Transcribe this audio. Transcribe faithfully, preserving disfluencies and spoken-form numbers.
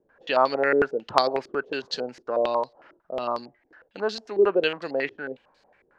geometers and toggle switches to install. Um, and there's just a little bit of information